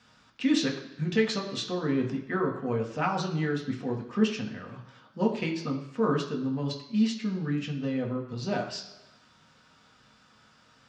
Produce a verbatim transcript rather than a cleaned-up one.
Cusick, who takes up the story of the Iroquois a thousand years before the Christian era, locates them first in the most eastern region they ever possessed.